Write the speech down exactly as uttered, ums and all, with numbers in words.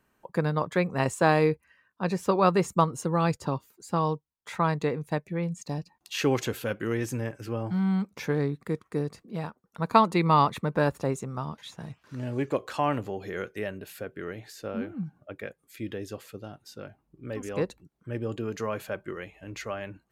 going to not drink there. So I just thought, well, this month's a write-off, so I'll try and do it in February instead. Shorter February, isn't it, as well? Mm, true. Good, good. Yeah. And I can't do March. My birthday's in March, so. Yeah, we've got Carnival here at the end of February, so mm. I get a few days off for that. So maybe That's I'll good. maybe I'll do a dry February and try and